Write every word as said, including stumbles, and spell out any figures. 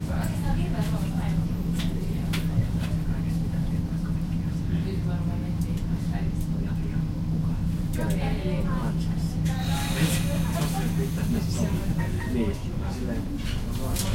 Niin.